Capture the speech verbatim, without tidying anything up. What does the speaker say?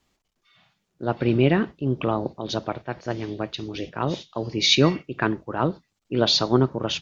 La primera inclou els apartats de llenguatge musical, audició i cant coral i la segona correspon.